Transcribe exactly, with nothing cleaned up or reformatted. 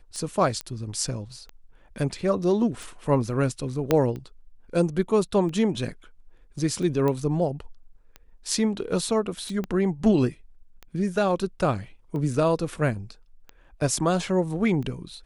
sufficed to themselves, and held aloof from the rest of the world, and because Tom Jim Jack, this leader of the mob, seemed a sort of supreme bully, without a tie, without a friend, a smasher of windows,